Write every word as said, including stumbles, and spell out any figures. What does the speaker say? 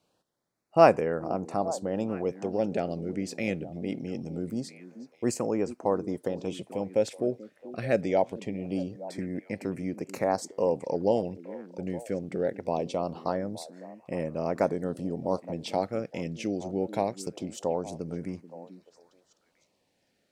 Hi there, I'm Thomas Manning with the Rundown on Movies and Meet Me in the Movies. Recently, as a part of the Fantasia Film Festival, I had the opportunity to interview the cast of Alone, the new film directed by John Hyams, and uh, I got to interview Mark Menchaca and Jules Wilcox, the two stars of the movie.